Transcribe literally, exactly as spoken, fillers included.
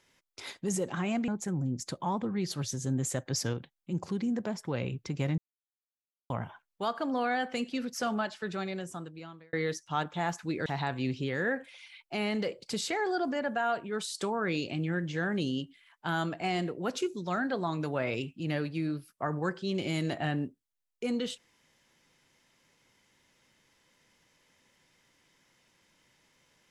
Visit I M B notes and links to all the resources in this episode, including the best way to get in. Laura. Welcome, Laura. Thank you so much for joining us on the Beyond Barriers podcast. We are to have you here and to share a little bit about your story and your journey um, and what you've learned along the way. You know, you are working in an industry